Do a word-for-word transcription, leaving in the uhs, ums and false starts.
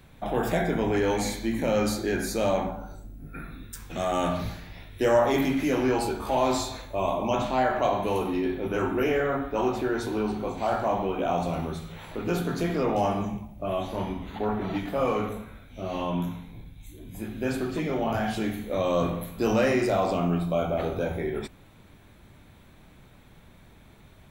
protective alleles because it's um, uh, there are A P P alleles that cause uh, a much higher probability. They're rare deleterious alleles that cause higher probability of Alzheimer's. But this particular one uh, from work in Decode, um, th this particular one actually uh, delays Alzheimer's by about a decade or so.